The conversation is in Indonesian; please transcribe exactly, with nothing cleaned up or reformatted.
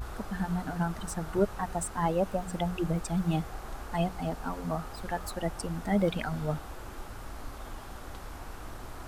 kepahaman orang tersebut atas ayat yang sedang dibacanya, ayat-ayat Allah, surat-surat cinta dari Allah.